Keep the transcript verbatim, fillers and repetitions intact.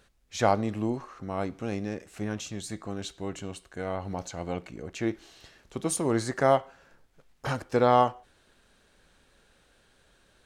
žádný dluh, má úplně jiné finanční riziko než společnost, která ho má třeba velký. Jo. Čili toto jsou rizika, která